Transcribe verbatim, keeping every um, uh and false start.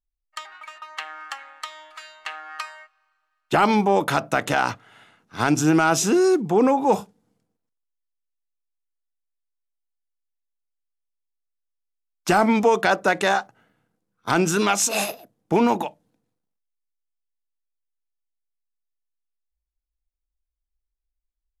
ジャンボ買ったきゃあんずますぼのご。ジャンボ買ったきゃあんずますぼのご。